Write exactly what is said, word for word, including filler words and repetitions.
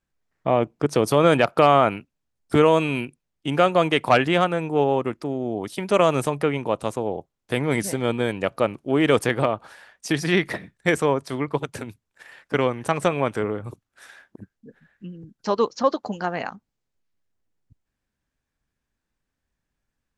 아, 그쵸. 저는 약간 그런 인간관계 관리하는 거를 또 힘들어하는 성격인 것 같아서 백 명 네. 있으면은 약간 오히려 제가 질식해서 죽을 것 같은 그런 상상만 들어요. 음, 저도, 저도 공감해요.